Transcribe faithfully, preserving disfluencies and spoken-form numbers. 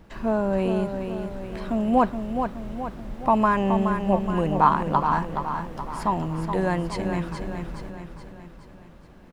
เคยทั้งหมดประมาณหกหมื่นบาทเหรอคะสองเดือนใช่ไหมคะ